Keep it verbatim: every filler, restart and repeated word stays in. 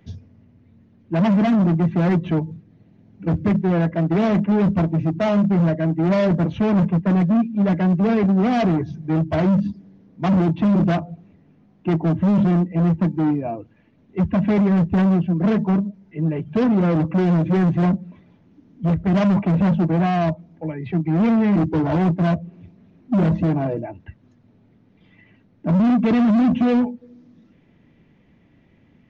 la más grande que se ha hecho respecto de la cantidad de clubes participantes, la cantidad de personas que están aquí y la cantidad de lugares del país, más de ochenta, que confluyen en esta actividad. Esta feria de este año es un récord en la historia de los clubes de ciencia y esperamos que sea superada por la edición que viene y por la otra y así en adelante. También queremos mucho